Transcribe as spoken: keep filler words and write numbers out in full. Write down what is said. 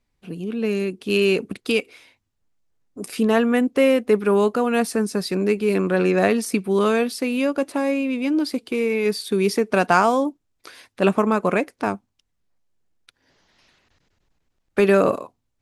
Horrible, que, porque finalmente te provoca una sensación de que en realidad él sí pudo haber seguido, ¿cachai? Viviendo si es que se hubiese tratado de la forma correcta. Pero